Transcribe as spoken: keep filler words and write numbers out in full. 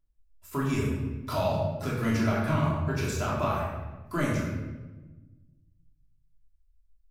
For you, call, click Grainger dot com, or just stop by. Grainger,